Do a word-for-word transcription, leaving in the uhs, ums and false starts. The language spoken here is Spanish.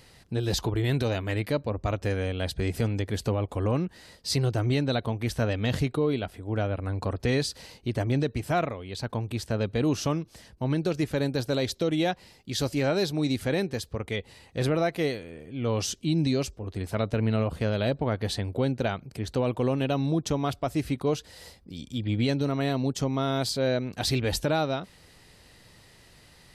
del descubrimiento de América por parte de la expedición de Cristóbal Colón, sino también de la conquista de México y la figura de Hernán Cortés, y también de Pizarro y esa conquista de Perú. Son momentos diferentes de la historia y sociedades muy diferentes, porque es verdad que los indios, por utilizar la terminología de la época que se encuentra Cristóbal Colón, eran mucho más pacíficos y, y vivían de una manera mucho más eh, asilvestrada.